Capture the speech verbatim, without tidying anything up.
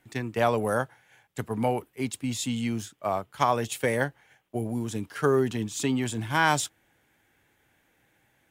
Delaware, to promote H B C U's uh, college fair, where we was encouraging seniors in high school